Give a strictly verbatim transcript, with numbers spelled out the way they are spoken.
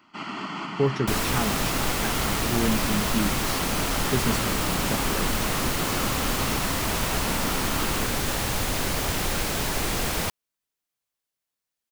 Porter was challenged after Warrington Hughes, businessman from Buffalo.